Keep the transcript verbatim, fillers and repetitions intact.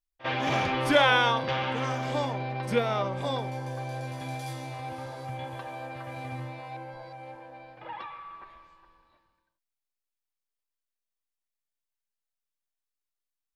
Down, down, down, home.